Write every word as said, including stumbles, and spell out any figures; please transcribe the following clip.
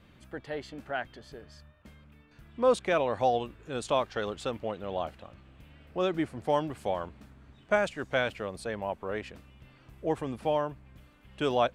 transportation practices. Most cattle are hauled in a stock trailer at some point in their lifetime, whether it be from farm to farm, pasture to pasture on the same operation, or from the farm to a